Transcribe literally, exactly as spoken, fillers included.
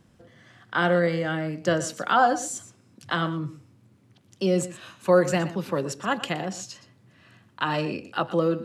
Otter A I does for us um, is, for example, for this podcast, I upload